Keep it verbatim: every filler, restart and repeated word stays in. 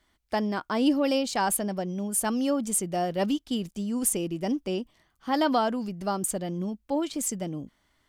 ತನ್ನ ಐಹೊಳೆ ಶಾಸನವನ್ನು ಸಂಯೋಜಿಸಿದ ರವಿಕೀರ್ತಿಯೂ ಸೇರಿದಂತೆ ಹಲವಾರು ವಿದ್ವಾಂಸರನ್ನು ಪೋಷಿಸಿದನು.